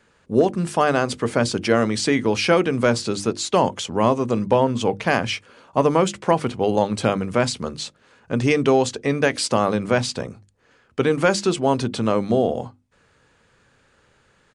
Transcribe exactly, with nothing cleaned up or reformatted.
Wharton finance professor Jeremy Siegel showed investors that stocks, rather than bonds or cash, are the most profitable long-term investments, and he endorsed index-style investing. But investors wanted to know more.